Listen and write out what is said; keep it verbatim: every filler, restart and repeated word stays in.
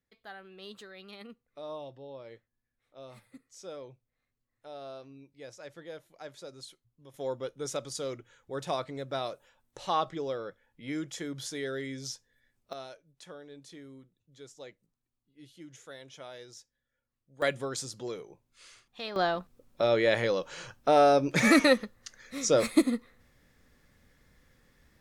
that I'm majoring in. Oh boy. Uh, so, um, yes, I forget if I've said this before, but this episode we're talking about popular YouTube series, uh, turned into just like a huge franchise, Red versus Blue. Halo. Oh yeah, Halo. Um, so,